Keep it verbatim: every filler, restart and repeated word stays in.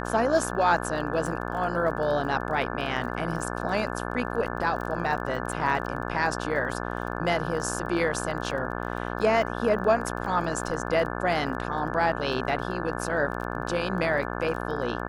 Silas Watson was an honorable and upright man, and his client's frequent doubtful methods had, in past years, met his severe censure. Yet, he had once promised his dead friend, Tom Bradley, that he would serve Jane Merrick faithfully